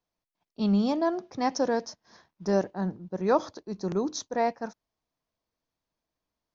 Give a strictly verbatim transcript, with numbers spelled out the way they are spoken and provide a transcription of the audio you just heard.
Ynienen knetteret der in berjocht út de lûdsprekker.